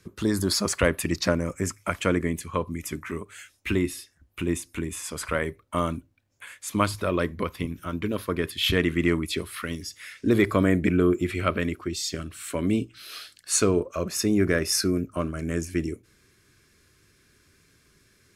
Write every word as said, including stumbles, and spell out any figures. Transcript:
Please do subscribe to the channel. It's actually going to help me to grow. Please, please, please subscribe and smash that like button, and do not forget to share the video with your friends. Leave a comment below if you have any question for me. So I'll see you guys soon on my next video.